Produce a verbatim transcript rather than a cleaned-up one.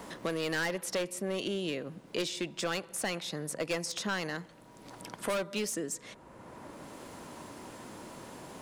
when the United States and the E U issued joint sanctions against China for abuses